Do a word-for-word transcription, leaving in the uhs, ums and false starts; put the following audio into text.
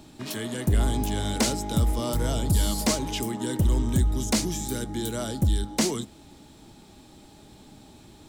Большая ганджа, Растафарая, большой огромный кускус забирает.